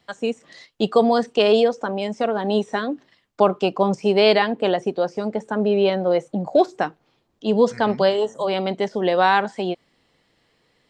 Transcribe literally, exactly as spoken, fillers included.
nazis y cómo es que ellos también se organizan porque consideran que la situación que están viviendo es injusta y buscan, uh-huh. pues, obviamente sublevarse y